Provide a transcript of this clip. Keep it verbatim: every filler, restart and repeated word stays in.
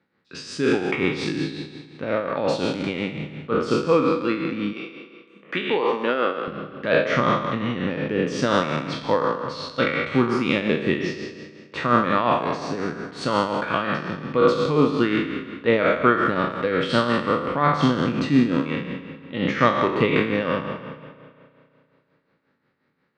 civil cases that are also being, but supposedly the people have known that Trump and him had been selling these pardons. Like, towards the end of his term in office, they were selling all kinds of them. But supposedly, they have proof now that they were selling for approximately two million dollars, and Trump would take a million.